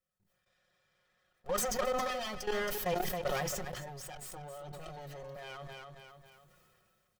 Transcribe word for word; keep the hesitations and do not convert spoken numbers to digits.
Wasn't ever my idea of faith, but I suppose that's the world we live in now.